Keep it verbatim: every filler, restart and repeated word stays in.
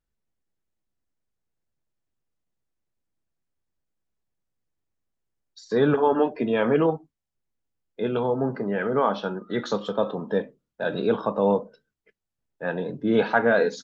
بس ايه اللي هو ممكن يعمله؟ ايه اللي هو ممكن يعمله عشان يكسب ثقتهم تاني؟ يعني ايه الخطوات؟ يعني دي حاجة